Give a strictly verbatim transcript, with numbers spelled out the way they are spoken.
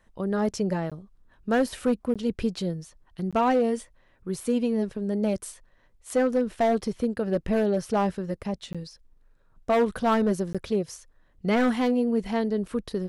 or nightingale, most frequently pigeons, and buyers, receiving them from the nets, seldom fail to think of the perilous life of the catchers. Bold climbers of the cliffs, now hanging with hand and foot to the